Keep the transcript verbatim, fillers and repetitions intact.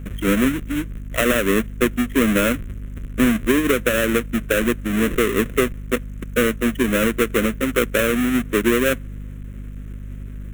acciones y a la vez peticionar un rubro para el hospital de Piña que estos eh, funcionarios que se han contratado al Ministerio de